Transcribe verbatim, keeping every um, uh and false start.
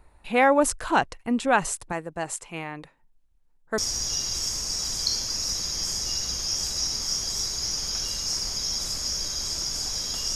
Hair was cut and dressed by the best hand. Her